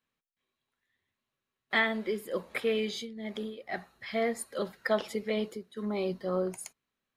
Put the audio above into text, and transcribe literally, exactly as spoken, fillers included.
And is occasionally a pest of cultivated tomatoes.